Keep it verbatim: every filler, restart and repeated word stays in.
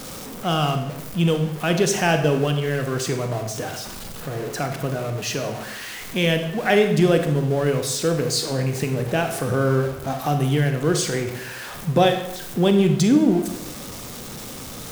Um, you know, I just had the one year anniversary of my mom's death, right? I talked about that on the show. And I didn't do like a memorial service or anything like that for her uh, on the year anniversary. But when you do